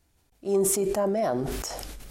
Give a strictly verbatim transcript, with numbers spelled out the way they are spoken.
Incitament.